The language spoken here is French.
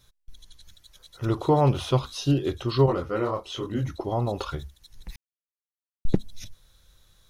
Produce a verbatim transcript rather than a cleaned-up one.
Le courant de sortie est toujours la valeur absolue du courant d'entrée.